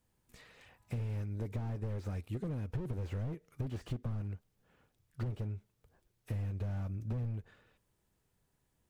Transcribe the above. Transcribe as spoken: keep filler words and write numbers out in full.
And the guy there's like, you're going to pay for this, right? They just keep on drinking. And um, then